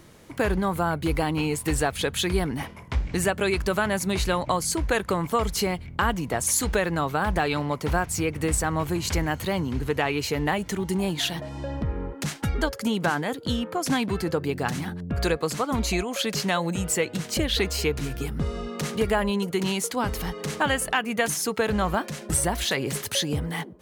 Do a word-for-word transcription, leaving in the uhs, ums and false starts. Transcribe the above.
Supernowa bieganie jest zawsze przyjemne. Zaprojektowane z myślą o super komforcie, Adidas Supernowa dają motywację, gdy samo wyjście na trening wydaje się najtrudniejsze. Dotknij baner i poznaj buty do biegania, które pozwolą Ci ruszyć na ulicę i cieszyć się biegiem. Bieganie nigdy nie jest łatwe, ale z Adidas Supernowa zawsze jest przyjemne.